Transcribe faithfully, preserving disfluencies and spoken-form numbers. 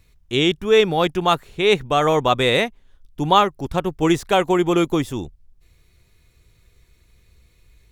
এইটোৱেই মই তোমাক শেষবাৰৰ বাবে তোমাৰ কোঠাটো পৰিষ্কাৰ কৰিবলৈ কৈছোঁ।